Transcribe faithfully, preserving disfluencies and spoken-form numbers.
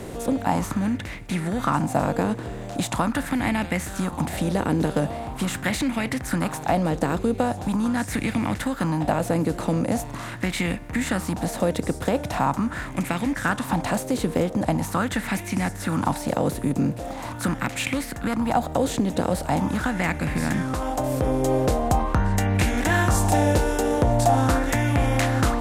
und Eismund, die Woran-Saga, Ich träumte von einer Bestie und viele andere. Wir sprechen heute zunächst einmal darüber, wie Nina zu ihrem Autorinnendasein gekommen ist, welche Bücher sie bis heute geprägt haben und warum gerade fantastische Welten eine solche Faszination auf sie ausüben. Zum Abschluss werden wir auch Ausschnitte aus einem ihrer Werke hören.